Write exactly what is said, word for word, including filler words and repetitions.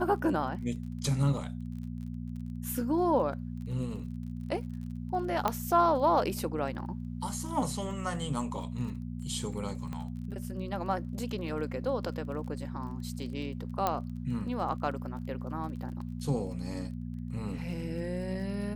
長くない？めっちゃ長い。すごい。うん。え、ほんで朝は一緒ぐらいなん？朝はそんなになんか、うん、一緒ぐらいかな。別になんかまあ時期によるけど、例えばろくじはん、しちじとかには明るくなってるかなみたいな。そうね。うん。へえ。